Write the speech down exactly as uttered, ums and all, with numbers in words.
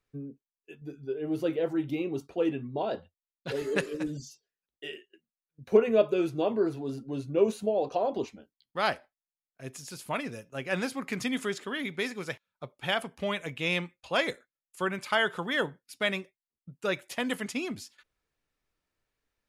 it was like every game was played in mud. Like it, it was it, putting up those numbers was was no small accomplishment. Right. It's, it's just funny that like, and this would continue for his career. He basically was a, a half a point a game player for an entire career, spanning like ten different teams.